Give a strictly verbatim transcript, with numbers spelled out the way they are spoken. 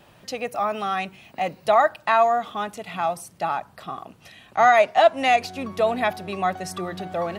Tickets online at dark hour haunted house dot com. All right, up next, you don't have to be Martha Stewart to throw in